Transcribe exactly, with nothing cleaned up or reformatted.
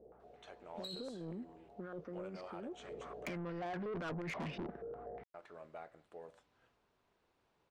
Emolable Babu Shahid. Have to run back and forth.